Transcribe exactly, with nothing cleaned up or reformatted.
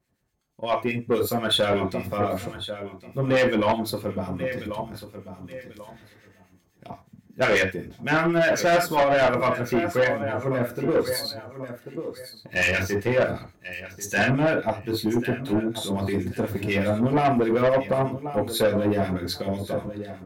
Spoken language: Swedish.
Och att inte bussarna kör utanför. De lever om så förbannat. Ja, jag vet inte. Men så här svarar i alla fall trafikchefen från Efterbuss. Jag citerar. Stämmer att beslutet togs om att inte trafikera Norrlandergatan och Södra Järnvägsgatan